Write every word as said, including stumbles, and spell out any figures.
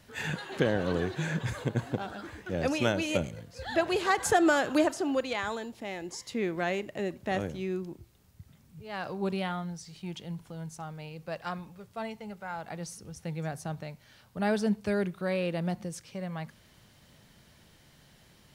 Apparently. uh, yeah, it's we, not we, nice. But we had some, uh, we have some Woody Allen fans too, right? Uh, Beth, oh, yeah. you... Yeah, Woody Allen is a huge influence on me. But um, the funny thing about, I just was thinking about something. When I was in third grade, I met this kid in my